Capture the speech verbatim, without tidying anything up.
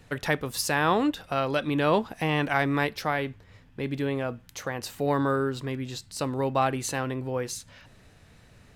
type of sound, uh, let me know, and I might try maybe doing a Transformers, maybe just some robot-y sounding voice.